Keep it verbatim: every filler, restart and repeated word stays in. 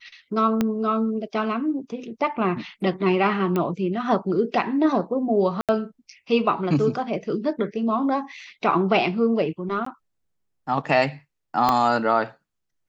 Ngon ngon cho lắm. Thế chắc là đợt này ra Hà Nội thì nó hợp ngữ cảnh, nó hợp với mùa hơn. Hy vọng là tôi có thể thưởng thức được cái món đó trọn vẹn hương vị của nó. Ok. Ờ, rồi